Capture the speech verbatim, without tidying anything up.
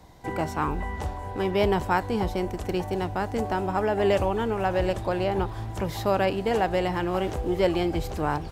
Me ve na fatin, a gente triste na fatin, tambah la velerona no la vele colia no professora ida la vele hanori uja lian gestual.